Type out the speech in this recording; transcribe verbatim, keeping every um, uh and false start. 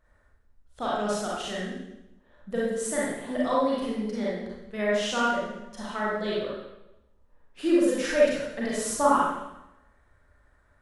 thought Rostopchín, though the Senate had only condemned Vereshchágin to hard labor. He was a traitor and a spy.